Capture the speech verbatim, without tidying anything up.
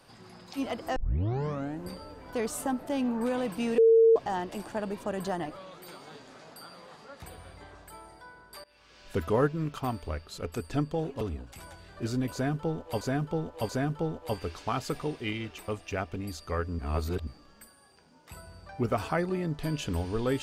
There's something really beautiful and incredibly photogenic. The garden complex at the Temple Ilion is an example of example example of the classical age of Japanese garden. With a highly intentional relationship